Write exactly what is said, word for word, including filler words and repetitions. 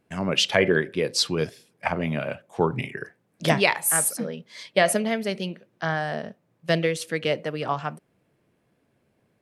how much tighter it gets with having a coordinator. Yeah, yes, absolutely. Yeah. Sometimes I think uh, vendors forget that we all have